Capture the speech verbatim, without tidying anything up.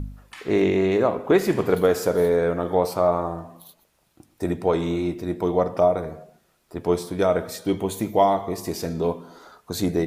E no, questi potrebbe essere una cosa, te li puoi, te li puoi guardare, te li puoi studiare, questi due posti qua, questi essendo così dei